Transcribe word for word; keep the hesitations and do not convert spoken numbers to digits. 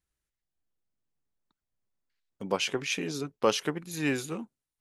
Başka bir şey izle. Başka bir dizi izle.